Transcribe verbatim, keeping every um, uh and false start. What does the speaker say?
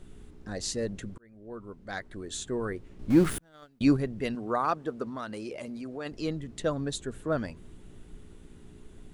I said, to bring Wardrop back to his story, you found you had been robbed of the money and you went in to tell Mister Fleming.